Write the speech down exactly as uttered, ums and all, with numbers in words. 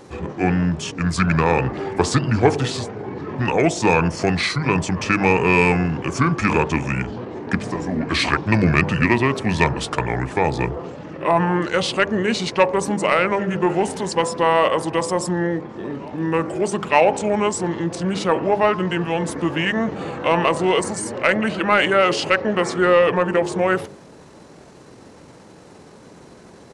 und in Seminaren. Was sind denn die häufigsten Aussagen von Schülern zum Thema ähm, Filmpiraterie? Gibt es da so erschreckende Momente ihrerseits, wo sie sagen, das kann doch nicht wahr sein? Ähm, erschreckend nicht. Ich glaube, dass uns allen irgendwie bewusst ist, was da, also dass das ein, eine große Grauzone ist und ein ziemlicher Urwald, in dem wir uns bewegen. Ähm, also es ist eigentlich immer eher erschreckend, dass wir immer wieder aufs Neue